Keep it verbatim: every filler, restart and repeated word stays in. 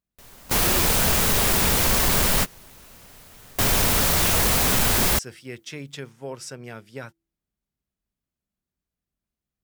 Să fie cei ce vor să-mi ia viața.